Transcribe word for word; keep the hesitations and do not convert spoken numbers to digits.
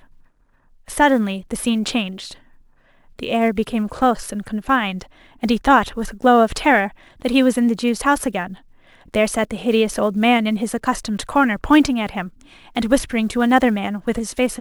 Suddenly the scene changed. The air became close and confined, and he thought, with a glow of terror, that he was in the Jew's house again. There sat the hideous old man in his accustomed corner, pointing at him, and whispering to another man with his face